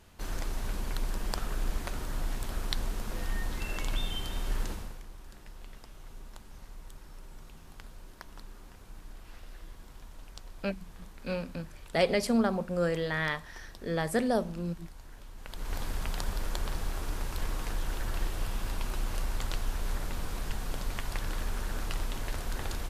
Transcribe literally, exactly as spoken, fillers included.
Ừ, ừ, ừ. Đấy, nói chung là một người là là rất là